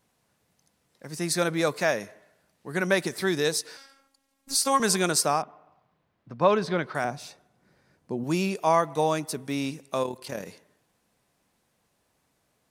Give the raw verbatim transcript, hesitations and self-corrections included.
Everything's going to be okay. We're going to make it through this. The storm isn't going to stop. The boat is going to crash. But we are going to be okay.